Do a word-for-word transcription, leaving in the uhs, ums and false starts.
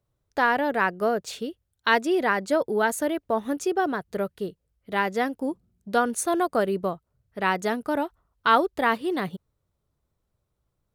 ତା'ର ରାଗ ଅଛି, ଆଜି ରାଜ ଉଆସରେ ପହଞ୍ଚିବା ମାତ୍ରକେ, ରାଜାଙ୍କୁ ଦଂଶନ କରିବ, ରାଜାଙ୍କର ଆଉ ତ୍ରାହି ନାହିଁ ।